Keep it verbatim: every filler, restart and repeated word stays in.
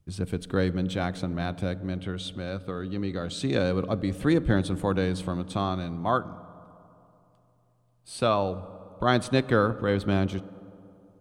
Because if it's Graveman, Jackson, Matek, Minter, Smith, or Yimi Garcia, it would be three appearances in four days for Matan and Martin. So Brian Snitker, Braves manager,